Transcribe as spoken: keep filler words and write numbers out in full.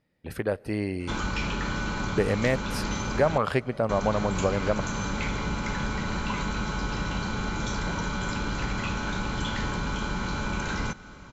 לפי דעתי באמת גם מרחיק מאיתנו המון המון דברים, גם